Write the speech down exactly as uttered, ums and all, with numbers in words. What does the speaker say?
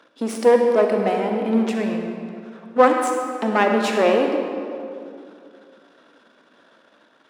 He stood like a man in a dream. What? Am I betrayed?